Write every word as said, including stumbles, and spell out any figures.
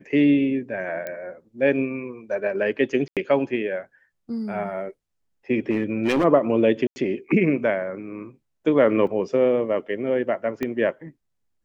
thi để lên để để lấy cái chứng chỉ không thì ừ. à, thì thì nếu mà bạn muốn lấy chứng chỉ để tức là nộp hồ sơ vào cái nơi bạn đang xin việc ấy,